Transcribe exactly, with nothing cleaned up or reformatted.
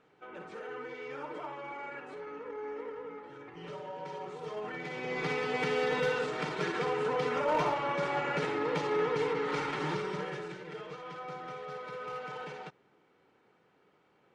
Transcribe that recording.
and tear me apart. Your stories, they come from your heart.